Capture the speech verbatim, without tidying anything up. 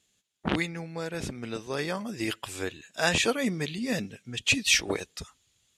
Win umi ara temleḍ aya ad yeqbel ɛecra imelyan, mačči d cwiṭ.